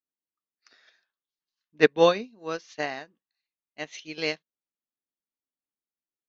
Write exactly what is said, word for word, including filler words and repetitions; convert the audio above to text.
The boy was sad as he left.